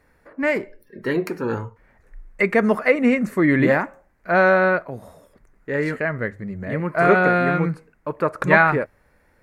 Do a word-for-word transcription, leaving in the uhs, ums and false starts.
Nee. Ik denk het wel. Ik heb nog één hint voor jullie. Ja? Uh, oh, ja, je scherm werkt me niet mee. Je moet drukken. Um, je moet op dat knopje. Ja.